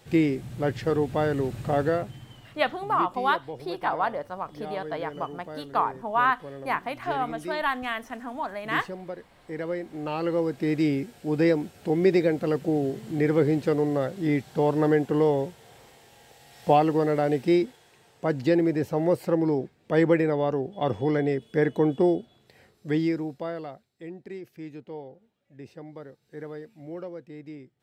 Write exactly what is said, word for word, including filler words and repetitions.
కి లక్ష రూపాయలు కాగాอย่าเพิ่งบอกเพราะว่าพี่กะว่าเดี๋ยวจะบอกทีเดียวแต่อยากบอกแม็กกี้ก่อนเพราะว่าอยากให้เธอมาช่วยรันงานฉันทั้งหมดเลยนะడిసెంబర్ ఇరవై నాలుగవ తేదీ ఉదయం తొమ్మిది గంటలకు నిర్వహించనున్న ఈ టోర్నమెంటులో పాల్గొనడానికి పద్దెనిమిది సంవత్సరములు పైబడిన వారు అర్హులని పేర్కొంటూ వెయ్యి రూపాయల ఎంట్రీ ఫీజుతో డిసెంబర్ ఇరవై మూడవ తేదీ